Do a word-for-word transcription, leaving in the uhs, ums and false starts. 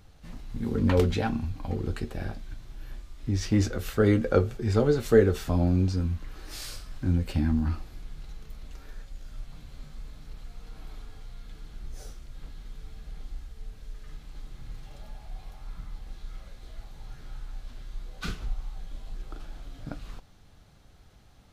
You were no gem. Oh, look at that. He's he's afraid of. He's always afraid of phones and and the camera.